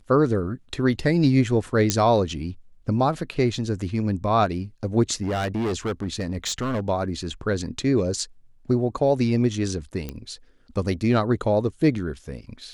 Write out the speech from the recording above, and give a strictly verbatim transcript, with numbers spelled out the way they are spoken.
Further, to retain the usual phraseology, the modifications of the human body, of which the ideas represent external bodies as present to us, we will call the images of things, though they do not recall the figure of things.